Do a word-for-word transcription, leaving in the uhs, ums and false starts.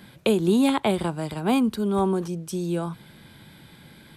Elia era veramente un uomo di Dio.